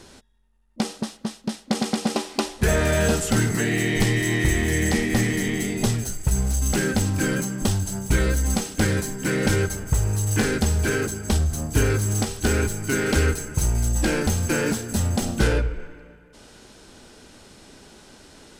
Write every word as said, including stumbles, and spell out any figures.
Dance with me. Dip, dip, dip, dip, dip, dip, dip, dip, dip, dip, dip, dip, dip.